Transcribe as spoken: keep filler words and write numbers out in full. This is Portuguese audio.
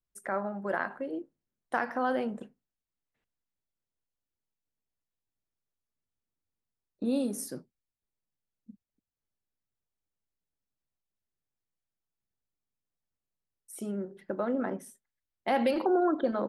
cava um buraco e taca lá dentro. Isso. Sim, fica bom demais. É bem comum aqui no